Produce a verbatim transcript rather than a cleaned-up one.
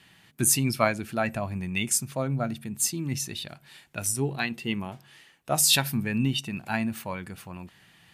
beziehungsweise vielleicht auch in den nächsten Folgen, weil ich bin ziemlich sicher, dass so ein Thema, das schaffen wir nicht in eine Folge von uns.